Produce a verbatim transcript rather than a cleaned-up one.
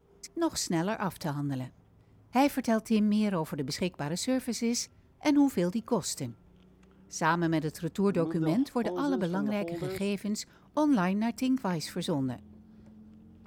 nog sneller af te handelen. Hij vertelt Tim meer over de beschikbare services en hoeveel die kosten. Samen met het retourdocument worden alle belangrijke gegevens online naar Thinkwise verzonden.